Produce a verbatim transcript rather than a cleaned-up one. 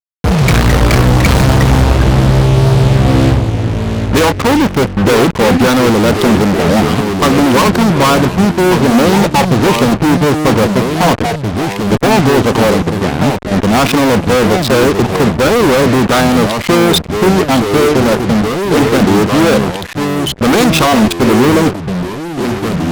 The October fifth vote for general elections in Guyana has been welcomed by the people's main opposition, People's Progressive Party. If all goes according to plan, international observers say it could very well be Guyana's first free and fair election in twenty-eight years. The main challenge to the ruling